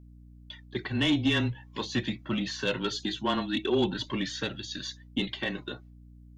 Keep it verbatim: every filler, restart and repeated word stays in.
The Canadian Pacific Police Service is one of the oldest police services in Canada.